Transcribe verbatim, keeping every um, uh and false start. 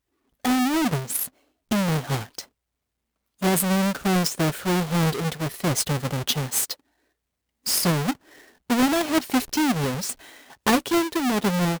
I know this, in my heart. Yasmin closed their free hand into a fist over their chest. So, when I had fifteen years, I came to Mortimer